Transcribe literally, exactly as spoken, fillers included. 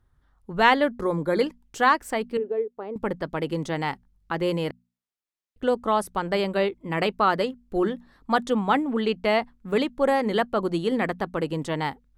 வேலோட்ரோம்களில் track சைக்கிள்கள் பயன்படுத்தப்படுகின்றன, அதே நேரத்தில் சைக்ளோ-கிராஸ் பந்தயங்கள் நடைபாதை, புல் மற்றும் மண் உள்ளிட்ட வெளிப்புற நிலப்பகுதியில் நடத்தப்படுகின்றன.